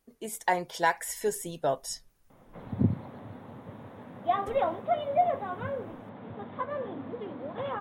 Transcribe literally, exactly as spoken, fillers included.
ist ein Klacks für Siebert. 야, 우리 엄청 힘들어 나만 저 사람이 우리 뭐래야?